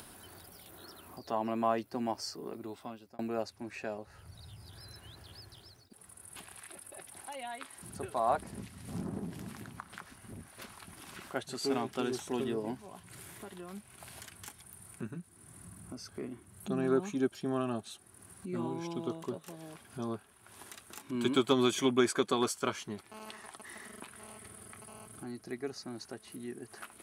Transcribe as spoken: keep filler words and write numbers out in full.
A tamhle má jít to maso, tak doufám, že tam bude aspoň šelf. Ajaj. Co pak? Ukaž, co se nám tady splodilo. Pardon. Mhm. Hezky. To nejlepší jde přímo na nás. Jo, no, už to takhle. Hele. Hmm. Teď to tam začalo blejskat, ale strašně. Ani trigger se nestačí divit.